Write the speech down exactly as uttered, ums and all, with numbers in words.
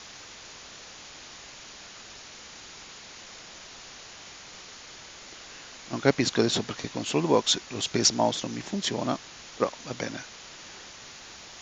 Non capisco adesso perché con SolidWorks lo Space Mouse non mi funziona, però va bene.